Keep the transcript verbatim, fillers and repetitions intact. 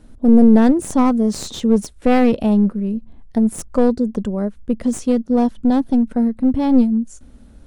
When the nun saw this she was very angry, and scolded the dwarf because he had left nothing for her companions.